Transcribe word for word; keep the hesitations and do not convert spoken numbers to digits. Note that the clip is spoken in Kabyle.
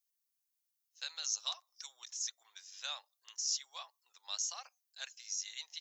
Tamazɣa tewwet seg umedda n Siwa d Maṣer ar Tigzirin